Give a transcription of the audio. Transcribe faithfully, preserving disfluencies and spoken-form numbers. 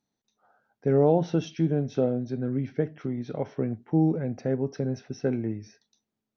There are also student zones in the refectories offering pool and table tennis facilities.